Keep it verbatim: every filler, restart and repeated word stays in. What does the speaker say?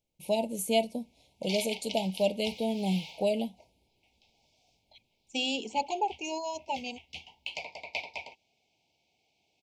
Fuerte, ¿cierto? Hoy ya se ha hecho tan fuerte esto en las escuelas. Sí, se ha convertido también